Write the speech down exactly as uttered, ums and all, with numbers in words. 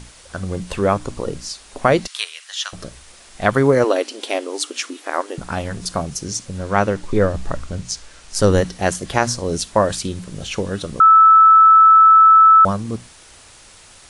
and went throughout the place, quite gay in the shelter, everywhere lighting candles which we found in iron sconces in the rather queer apartments, so that, as the castle is far seen from the shores of the one look